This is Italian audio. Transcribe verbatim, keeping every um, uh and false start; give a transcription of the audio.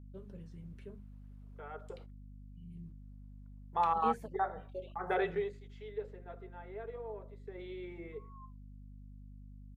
per esempio. Certo. Ma andare giù in Sicilia, sei andato in aereo o ti sei...